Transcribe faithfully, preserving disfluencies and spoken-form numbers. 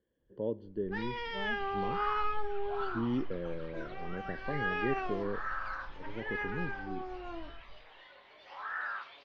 Part du demi, je mange. Puis, euh, on a ta femme, un gars qui est à côté de nous, il dit